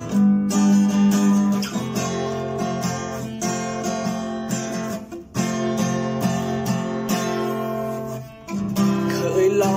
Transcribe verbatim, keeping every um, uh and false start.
เคยลอง